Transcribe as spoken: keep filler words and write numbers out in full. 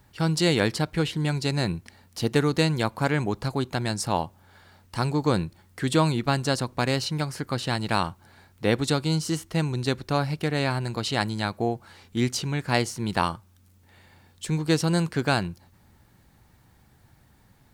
현재 열차표 실명제는 제대로 된 역할을 못하고 있다면서 당국은 규정 위반자 적발에 신경 쓸 것이 아니라 내부적인 시스템 문제부터 해결해야 하는 것이 아니냐고 일침을 가했습니다. 중국에서는 그간